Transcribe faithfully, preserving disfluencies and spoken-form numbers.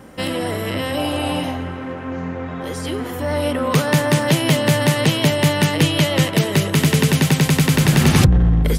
As you fade away, as